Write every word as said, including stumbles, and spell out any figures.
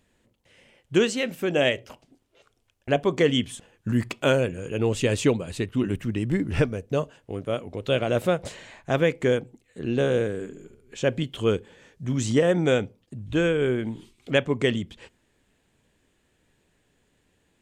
Deuxième fenêtre, l'Apocalypse. Luc un, l'Annonciation, bah, c'est tout, le tout début. Là, maintenant, on n'est pas au contraire à la fin. Avec euh, le chapitre douzième de l'Apocalypse.